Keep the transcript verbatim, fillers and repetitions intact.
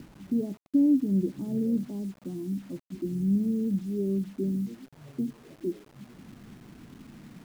He appears in the early background of the Neo Geo game "Stick Shift".